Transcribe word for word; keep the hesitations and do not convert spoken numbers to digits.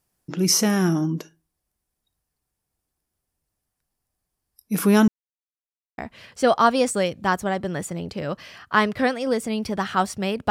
simply sound. If we understand. So obviously that's what I've been listening to. I'm currently listening to The Housemaid by